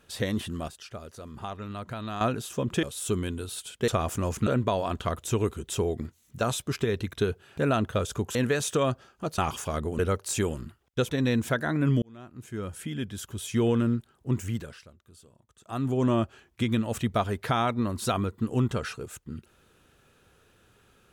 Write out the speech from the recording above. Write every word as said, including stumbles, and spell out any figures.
Das Hähnchenmaststahls am Hadelner Kanal ist vom T aus zumindest der Hafen auf einen Bauantrag zurückgezogen. Das bestätigte der Landkreis Cuxhaven. Der Investor hat Nachfrage und Redaktion. Das hat in den vergangenen Monaten für viele Diskussionen und Widerstand gesorgt. Anwohner gingen auf die Barrikaden und sammelten Unterschriften.